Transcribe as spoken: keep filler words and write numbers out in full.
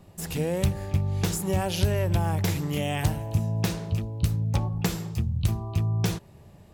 Снежинок нет.